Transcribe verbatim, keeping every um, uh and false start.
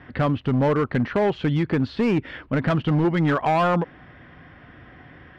it comes to motor control, so you can see when it comes to moving your arm